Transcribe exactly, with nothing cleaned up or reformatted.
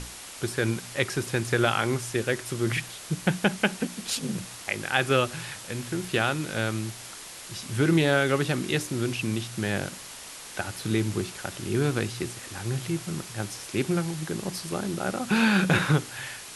Bisschen existenzielle Angst direkt zu Beginn. Nein, also in fünf Jahren, ähm, ich würde mir, glaube ich, am ehesten wünschen, nicht mehr da zu leben, wo ich gerade lebe, weil ich hier sehr lange lebe, mein ganzes Leben lang, um genau zu sein, leider.